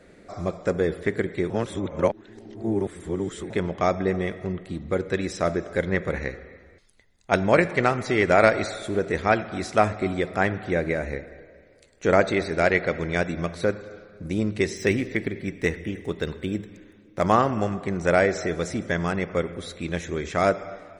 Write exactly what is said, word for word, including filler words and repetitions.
मकतब फ़िक्र के उर्फ़ के मुकाबले में उनकी बरतरी साबित करने पर है। अल-मौरिद के नाम से इदारा इस सूरत हाल की इस्लाह के लिए कायम किया गया है। चुनांचे इस इदारे का बुनियादी मकसद दीन के सही फ़िक्र की तहक़ीक़ व तनक़ीद, तमाम मुमकिन ज़राए से वसी पैमाने पर उसकी नश्र व इशाअत,